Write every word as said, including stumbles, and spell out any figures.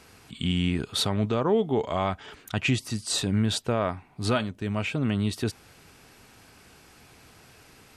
и саму дорогу, а очистить места, занятые машинами, они, естественно,